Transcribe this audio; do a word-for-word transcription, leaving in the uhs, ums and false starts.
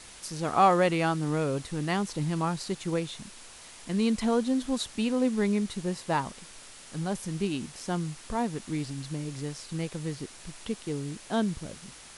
are already on the road to announce to him our situation, and the intelligence will speedily bring him to this valley, unless indeed some private reasons may exist to make a visit particularly unpleasant.